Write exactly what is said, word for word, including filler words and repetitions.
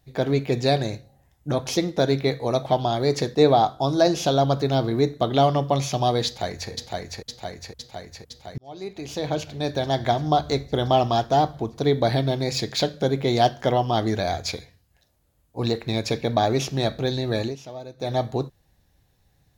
કરવી કે જેને ડોક્સિંગ તરીકે ઓળખવામાં આવે છે તેવા ઓનલાઈન સલામતીના વિવિધ પગલાઓનો પણ સમાવેશ થાય છે થાય છે થાય છે થાય છે થાય મોલી ટીસેહર્સ્ટને તેના ગામમાં એક પ્રેમાળ માતા, પુત્રી, બહેન અને શિક્ષક તરીકે યાદ કરવામાં આવી રહ્યા છે. ઉલ્લેખનીય છે કે બાવીસમી એપ્રિલની વહેલી સવારે તેના ભૂત